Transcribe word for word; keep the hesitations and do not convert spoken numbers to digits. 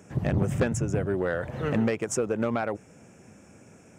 and with fences everywhere, mm-hmm. and make it so that no matter